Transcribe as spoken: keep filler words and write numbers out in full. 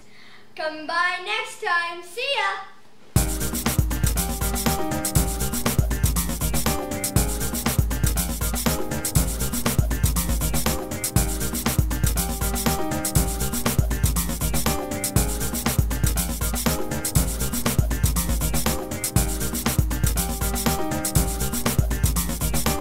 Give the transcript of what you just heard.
Come by next time. See ya!